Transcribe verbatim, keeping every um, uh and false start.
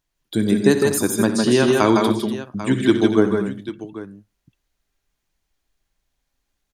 Tenait tête en cette matière à Othon, duc de Bourgogne.